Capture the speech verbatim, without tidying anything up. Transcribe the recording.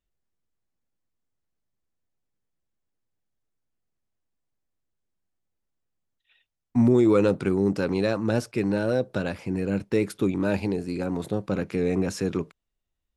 Muy buena pregunta. Mira, más que nada para generar texto, imágenes, digamos, ¿no? Para que venga a ser lo